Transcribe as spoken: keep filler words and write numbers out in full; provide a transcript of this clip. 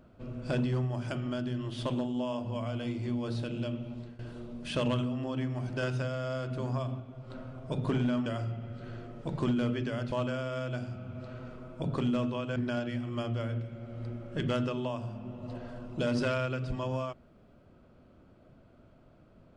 هدي محمد صلى الله عليه وسلم. شر الأمور محدثاتها وكل بدعة وكل بدعة ضلالة وكل ضلال النار. أما بعد، عباد الله، لا زالت مواعيد